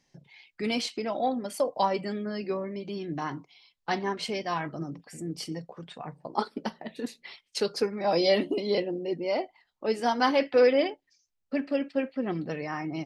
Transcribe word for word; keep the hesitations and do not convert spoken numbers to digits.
Güneş bile olmasa o aydınlığı görmeliyim ben. Annem şey der bana, bu kızın içinde kurt var falan der. Hiç oturmuyor yerine, yerinde diye. O yüzden ben hep böyle pır pır pır pırımdır yani.